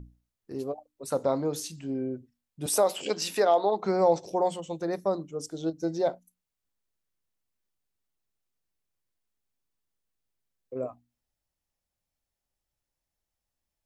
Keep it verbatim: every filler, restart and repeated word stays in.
Et voilà, ça permet aussi de, de s'instruire différemment qu'en scrollant sur son téléphone. Tu vois ce que je veux te dire? Voilà.